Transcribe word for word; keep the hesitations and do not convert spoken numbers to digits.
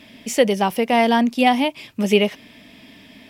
इससे इजाफे का ऐलान किया है। वज़ीर